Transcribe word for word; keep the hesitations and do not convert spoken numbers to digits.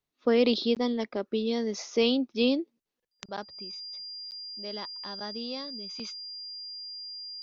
Fue erigida en la capilla de Saint-Jean-Baptiste de la abadía de Císter.